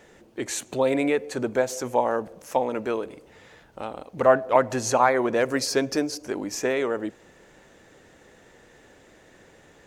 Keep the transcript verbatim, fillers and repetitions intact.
explaining it to the best of our fallen ability. Uh, but our, our desire with every sentence that we say or every